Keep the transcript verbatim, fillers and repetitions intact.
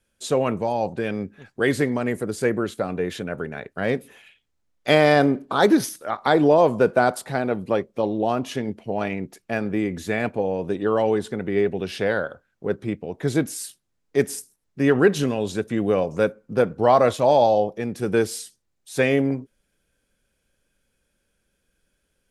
so involved in raising money for the Sabres Foundation every night, right? And I just, I love that that's kind of like the launching point and the example that you're always going to be able to share with people, because it's, it's the originals, if you will, that, that brought us all into this same